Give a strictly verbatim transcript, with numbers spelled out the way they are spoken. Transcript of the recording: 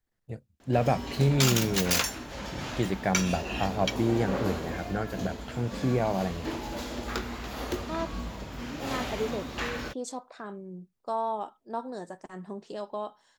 แล้วแบบพี่มีกิจกรรมแบบอ่าฮอบบี้อย่างอื่นไหมครับนอกจากแบบท่องเที่ยวอะไรเงี้ยถ้างานอดิเรกที่ที่ชอบทำก็นอกเหนือจากการท่องเที่ยวก็